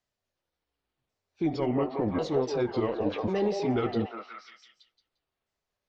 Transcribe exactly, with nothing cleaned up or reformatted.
Fins al maig com les setes, els menys signats